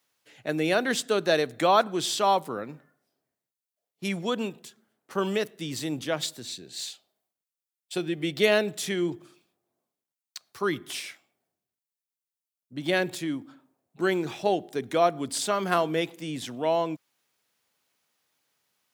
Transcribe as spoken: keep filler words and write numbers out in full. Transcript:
And they understood that if God was sovereign, he wouldn't permit these injustices. So they began to preach, began to bring hope that God would somehow make these wrong